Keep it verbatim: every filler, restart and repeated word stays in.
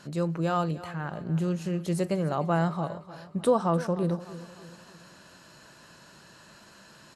你就不要理他，你就是直接跟你老板好，你做好手里的。